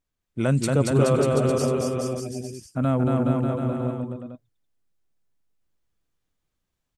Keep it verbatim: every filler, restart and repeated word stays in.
lunch का पूरा है ना वो